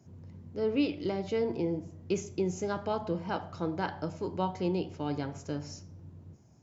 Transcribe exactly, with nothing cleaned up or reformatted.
the Red Legend in is in Singapore to help conduct a football clinic for youngsters